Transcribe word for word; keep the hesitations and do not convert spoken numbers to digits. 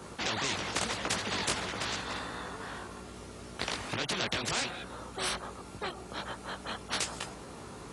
Đó chính là Trần Phán.